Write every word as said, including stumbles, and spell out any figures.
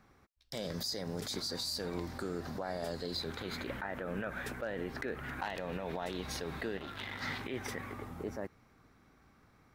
Ham sandwiches are so good. Why are they so tasty? I don't know, but it's good. I don't know why it's so good. It's it's like